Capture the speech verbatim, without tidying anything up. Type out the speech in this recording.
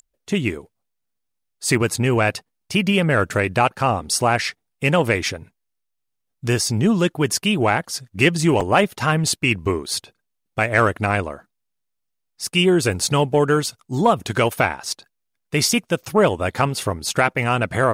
to you. See what's new at tdameritrade.com slash innovation. This new liquid ski wax gives you a lifetime speed boost. By Eric Nyler. Skiers and snowboarders love to go fast. They seek the thrill that comes from strapping on a pair